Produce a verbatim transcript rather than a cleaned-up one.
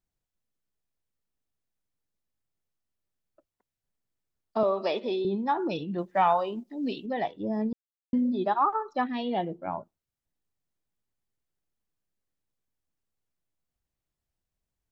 Ừ, vậy thì nói miệng được rồi, nói miệng với lại ờ, nhắn gì đó cho hay là được rồi.